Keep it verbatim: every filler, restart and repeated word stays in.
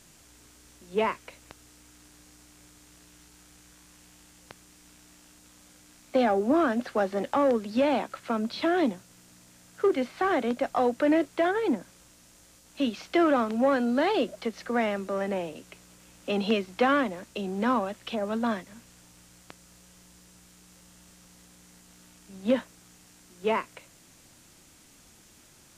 Yak. There once was an old yak from China who decided to open a diner. He stood on one leg to scramble an egg in his diner in North Carolina. Y, yak.